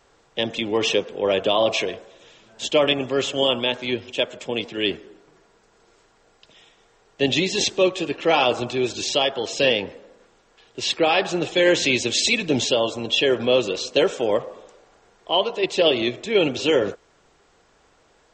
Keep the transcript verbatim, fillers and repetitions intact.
empty worship or idolatry. Starting in verse one, Matthew chapter twenty-three. Then Jesus spoke to the crowds and to his disciples, saying, the scribes and the Pharisees have seated themselves in the chair of Moses. Therefore, all that they tell you, do and observe.